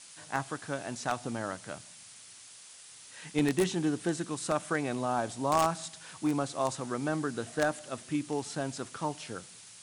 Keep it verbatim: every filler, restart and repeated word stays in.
Africa, and South America. In addition to the physical suffering and lives lost, we must also remember the theft of people's sense of culture.